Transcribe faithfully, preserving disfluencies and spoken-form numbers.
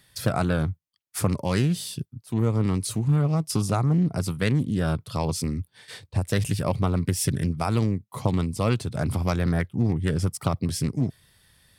für alle von euch, Zuhörerinnen und Zuhörer, zusammen. Also wenn ihr draußen tatsächlich auch mal ein bisschen in Wallung kommen solltet, einfach weil ihr merkt, uh, hier ist jetzt gerade ein bisschen uh,